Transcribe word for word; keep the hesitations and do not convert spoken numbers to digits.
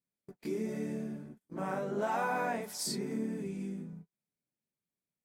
give my life to you.